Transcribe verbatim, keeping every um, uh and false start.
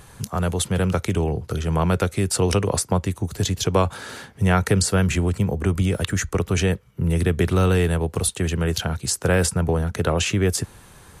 anebo směrem taky dolů. Takže máme taky celou řadu astmatiků, kteří třeba v nějakém svém životním období, ať už protože někde bydleli, nebo prostě, že měli třeba nějaký stres nebo nějaké další věci,